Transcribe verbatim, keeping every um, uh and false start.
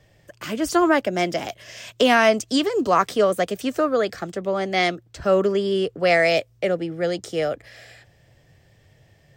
I just don't recommend it. And even block heels, like if you feel really comfortable in them, totally wear it. It'll be really cute.